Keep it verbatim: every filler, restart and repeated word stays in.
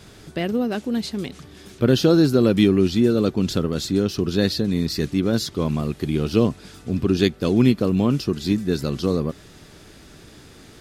Pèrdua de coneixement. Per això, des de la biologia de la conservació sorgeixen iniciatives com el Criozoo, un projecte únic al món sorgit des del Zoo de Barcelona.